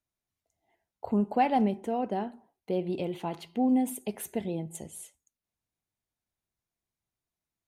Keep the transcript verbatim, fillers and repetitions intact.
Cun quella metoda vevi el fatg bunas experienzas.